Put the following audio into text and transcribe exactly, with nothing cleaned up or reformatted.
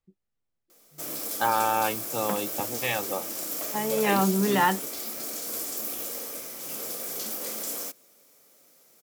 Ah, então, aí tá vendo, ó. Aí, ó, do lado.